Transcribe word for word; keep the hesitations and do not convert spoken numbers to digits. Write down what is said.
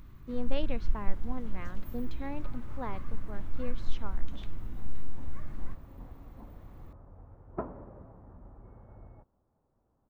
The invaders fired one round, then turned and fled before a fierce charge.